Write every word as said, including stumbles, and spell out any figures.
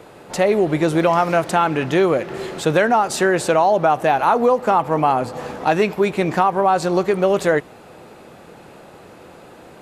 Table because we don't have enough time to do it. So they're not serious at all about that. I will compromise. I think we can compromise and look at military.